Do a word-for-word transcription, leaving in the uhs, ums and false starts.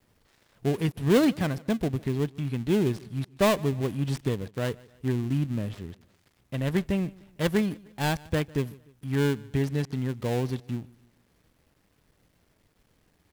Well, it's really kind of simple because what you can do is you start with what you just gave us, right? Your lead measures. And everything, every aspect of your business and your goals that you